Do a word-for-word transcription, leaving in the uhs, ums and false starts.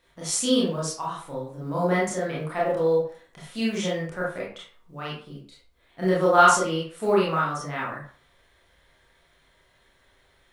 The scene was awful, the momentum incredible, the fusion perfect, white heat, and the velocity forty miles an hour.